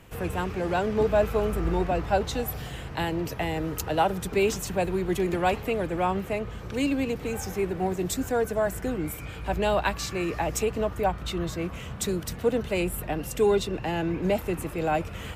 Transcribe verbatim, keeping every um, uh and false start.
For example, around mobile phones and the mobile pouches, and um, a lot of debate as to whether we were doing the right thing or the wrong thing. Really, really pleased to see that more than two-thirds of our schools have now actually uh, taken up the opportunity to, to put in place um, storage um, methods, if you like,